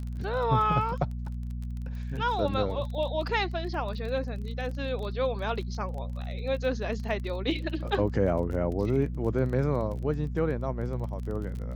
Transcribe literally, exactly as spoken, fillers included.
真的吗？那我们我我我可以分享我学测成绩，但是我觉得我们要礼尚往来，因为这实在是太丢脸了。OK 啊 OK 啊，我这我这没什么，我已经丢脸到没什么好丢脸的了。